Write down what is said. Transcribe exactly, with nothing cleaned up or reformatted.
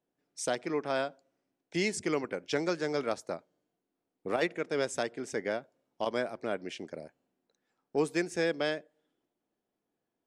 Cycle उठाया, तीस kilometre जंगल जंगल रास्ता राइड करते हुए साइकिल से गया और मैं अपना एडमिशन कराया। उस दिन से मैं